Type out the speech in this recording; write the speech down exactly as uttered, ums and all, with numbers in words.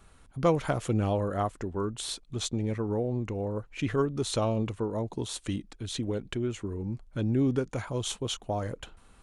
About half an hour afterwards, listening at her own door, she heard the sound of her uncle's feet as he went to his room, and knew that the house was quiet.